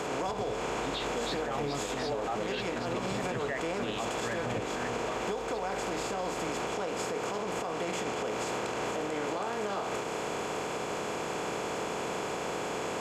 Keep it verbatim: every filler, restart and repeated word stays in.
rubble which is almost full. Michigan Honey even organic. Bilco actually sells these plates. They call them foundation plates, and they line up